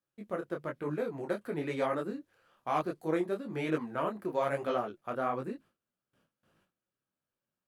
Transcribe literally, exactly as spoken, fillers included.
படுத்தப்பட்டுள்ள முடக்க நிலையானது ஆக குறைந்தது மேலும் நான்கு வாரங்களால் அதாவது